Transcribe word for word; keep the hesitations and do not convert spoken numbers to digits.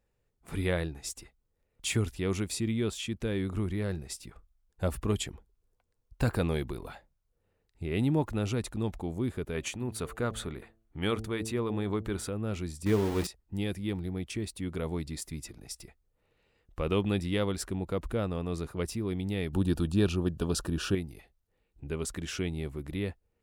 В реальности. Черт, я уже всерьез считаю игру реальностью. А впрочем, так оно и было. Я не мог нажать кнопку «Выход» и очнуться в капсуле. Мертвое тело моего персонажа сделалось неотъемлемой частью игровой действительности. Подобно дьявольскому капкану, оно захватило меня и будет удерживать до воскрешения. До воскрешения в игре